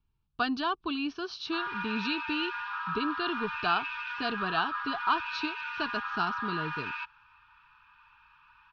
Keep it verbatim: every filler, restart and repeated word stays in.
پنجاب پولیسَس چھِ D G P دِنکر Gupta سربراہ تہٕ اَتھ چھِ ستتھ ساس مُلٲزِم۔